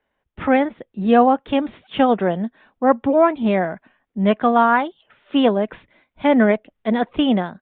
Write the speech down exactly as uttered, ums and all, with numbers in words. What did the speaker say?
Prince Joachim's children were born here: Nikolai, Felix, Henrik, and Athena.